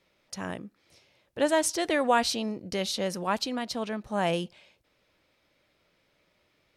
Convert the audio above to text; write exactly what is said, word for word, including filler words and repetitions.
time. But as I stood there washing dishes, watching my children play,